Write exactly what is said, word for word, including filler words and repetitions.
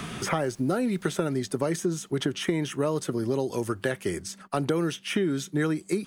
as high as ninety percent on these devices, which have changed relatively little over decades. On DonorsChoose, nearly eight